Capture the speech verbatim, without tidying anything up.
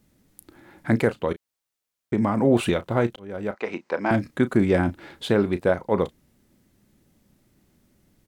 Hän kertoi oppimaan uusia taitoja ja kehittämään kykyjään selvitä odottamista